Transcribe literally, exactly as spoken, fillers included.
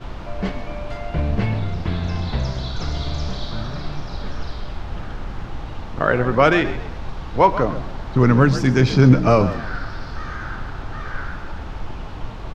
All right, everybody, welcome to an emergency edition of